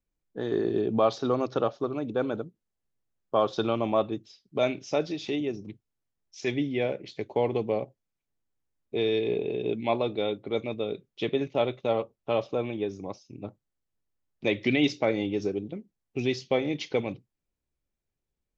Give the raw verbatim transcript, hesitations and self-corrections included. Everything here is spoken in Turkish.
Ee, Barcelona taraflarına gidemedim. Barcelona, Madrid. Ben sadece şey gezdim. Sevilla, işte Cordoba, ee, Malaga, Granada, Cebeli Tarık tar- taraflarını gezdim aslında. Ne, Güney İspanya'yı gezebildim. Kuzey İspanya'ya çıkamadım.